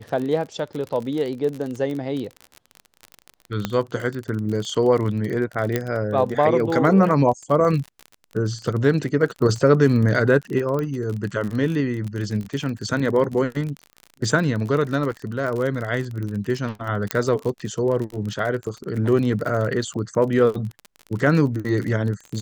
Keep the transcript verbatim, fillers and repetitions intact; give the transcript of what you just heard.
يخليها بشكل طبيعي جدا زي ما هي. بالظبط، حتة الصور وإنه يedit عليها دي حقيقة. وكمان فبرضو أنا مؤخرا استخدمت كده، كنت بستخدم أداة اي اي بتعمل لي برزنتيشن في ثانية، باوربوينت في ثانية، مجرد ان انا بكتب لها اوامر عايز برزنتيشن على كذا وحطي صور ومش عارف اللون يبقى اسود في ابيض. وكانوا بي يعني في